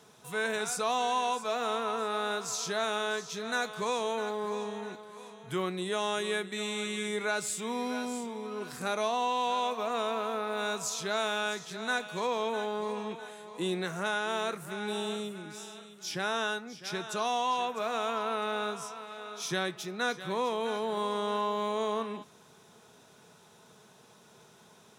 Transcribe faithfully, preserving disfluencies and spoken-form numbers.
حساب از شک نکن، دنیای بی رسول خراب از شک نکن. این حرف نیست چند کتاب از شک نکن.